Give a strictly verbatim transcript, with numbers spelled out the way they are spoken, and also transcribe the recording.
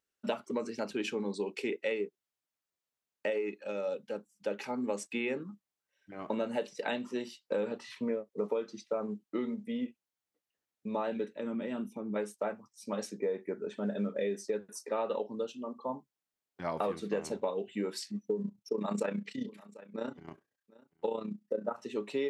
dachte man sich natürlich schon nur so, okay, ey, ey, äh, da, da kann was gehen. Ja. Und dann hätte ich eigentlich, äh, hätte ich mir, oder wollte ich dann irgendwie mal mit M M A anfangen, weil es da einfach das meiste Geld gibt. Ich meine, M M A ist jetzt gerade auch in Deutschland angekommen. Ja, aber zu der Zeit war auch U F C schon, schon an seinem Peak, an seinem, ne? Ja. Und dann dachte ich, okay,